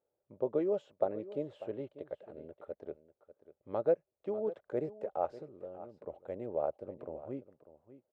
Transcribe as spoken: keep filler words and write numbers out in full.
بہٕ گٔیوس پنٕنۍ کِنۍ سُلے ٹکٹ اننہٕ خٲطرٕ مگر تیوٗت کٔرِتھ تہِ آسہٕ لٲنہٕ برونٛہہ کنہِ واتنہٕ برونٛہٕے